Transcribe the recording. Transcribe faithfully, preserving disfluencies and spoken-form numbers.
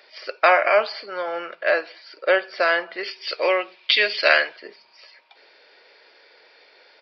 are also known as earth scientists or geoscientists.